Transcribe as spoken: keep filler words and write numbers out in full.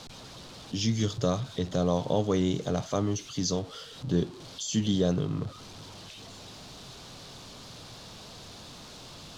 Jugurtha est alors envoyé à la fameuse prison de Tullianum.